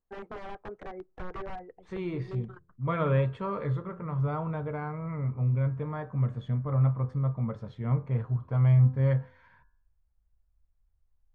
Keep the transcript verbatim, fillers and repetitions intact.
no es nada contradictorio al, al Sí, sentirme sí. mal. Bueno, de hecho, eso creo que nos da una gran, un gran tema de conversación para una próxima conversación, que es justamente